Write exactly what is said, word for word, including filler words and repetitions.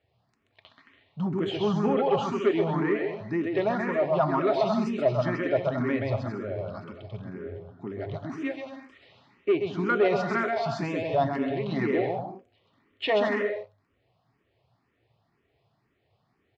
Dunque, sul bordo superiore del telefono abbiamo alla sinistra il jack da tre virgola cinque collegato a cuffia, e sulla destra si sente anche il rilievo, c'è